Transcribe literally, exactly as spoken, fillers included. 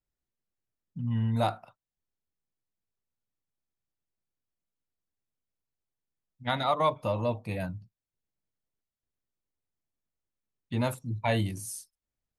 مم، لا. يعني قربت قربت يعني. في نفس الحيز.